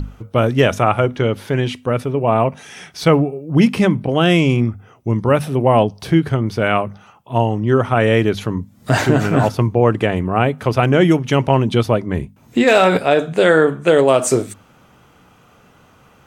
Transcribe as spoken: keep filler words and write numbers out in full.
But yes, I hope to finish Breath of the Wild. So we can blame when Breath of the Wild two comes out on your hiatus from doing an awesome board game, right? Because I know you'll jump on it just like me. Yeah, I, I, there, there are lots of